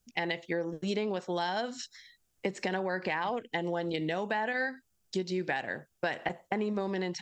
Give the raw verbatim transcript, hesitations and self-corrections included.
And if you're leading with love, it's going to work out. And when you know better, you do better. But at any moment in